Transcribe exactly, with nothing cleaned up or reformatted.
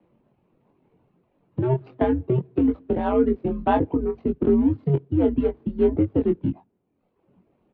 No obstante, el esperado desembarco no se produce y al día siguiente se retira.